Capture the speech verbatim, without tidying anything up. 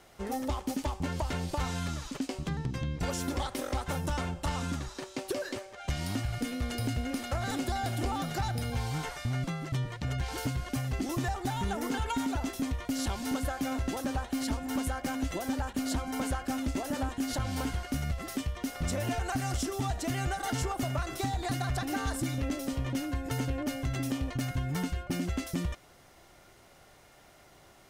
Pupa, pupa, pupa, pupa. Wesh rat, rat, rat, rat. Un, deux, trois, quatre. Oulala, oulala. Shamasaka, walala, shamasaka, walala, shamasaka, walala, shama. Jere na roshua, jere na roshua fa bankeli anda chakasi.